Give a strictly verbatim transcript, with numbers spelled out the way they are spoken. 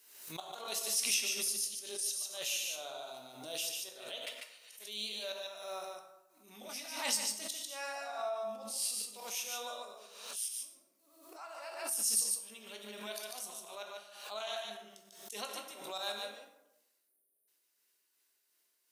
materialistický, šovinistický vědec než, než Rick, který možná je zbytečně moc do toho šel, já se si s osobným hledím nebo jak to nazvat, ale, ale tyhle ty problémy